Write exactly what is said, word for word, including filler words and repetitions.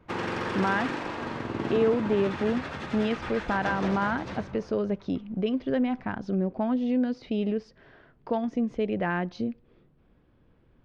mas eu devo me esforçar a amar as pessoas aqui, dentro da minha casa, o meu cônjuge e meus filhos, com sinceridade,